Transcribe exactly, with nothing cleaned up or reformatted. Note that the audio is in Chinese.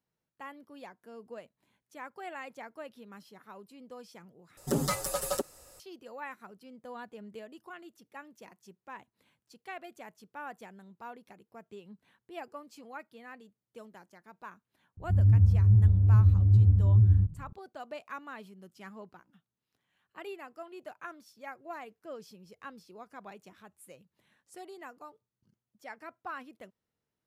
等几啊个月，食过来食过去嘛是好菌都上有效。试着我的好菌刀啊，对毋对？你看你一工食一摆，一摆要食一包啊，食两包，你家己决定。比如讲，像我今仔日中昼食较饱，我着甲食两包好菌刀，差不多要暗仔的时阵就真好放啊。啊，你若讲你着暗时啊，我的个性是暗时我较无爱食较济，所以你若讲食较饱迄顿。